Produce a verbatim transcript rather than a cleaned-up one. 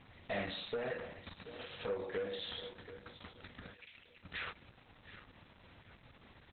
and set focus